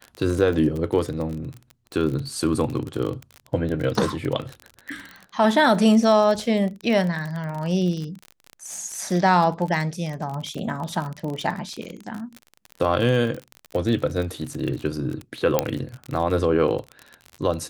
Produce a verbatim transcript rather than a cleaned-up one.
就是在旅游的过程中，就是食物中毒，就后面就没有再继续玩了。好像有听说去越南很容易吃到不干净的东西，然后上吐下泻这样。对啊，因为我自己本身体质也就是比较容易，然后那时候又乱吃